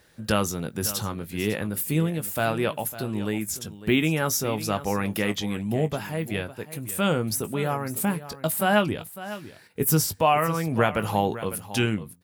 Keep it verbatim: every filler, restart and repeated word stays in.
doesn't it, this time of year, and the feeling of failure often leads to beating ourselves up or engaging in more behavior that confirms that we are in fact a failure. It's a spiraling rabbit hole of doom.